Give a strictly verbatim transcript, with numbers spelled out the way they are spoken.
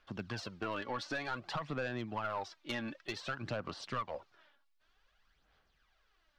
with a disability, or saying I'm tougher than anyone else in a certain type of struggle.